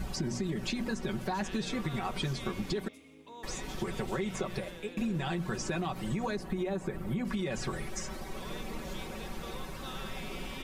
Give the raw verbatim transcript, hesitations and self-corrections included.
So see your cheapest and fastest shipping options from different with the rates up to eighty-nine percent off U S P S and U P S rates.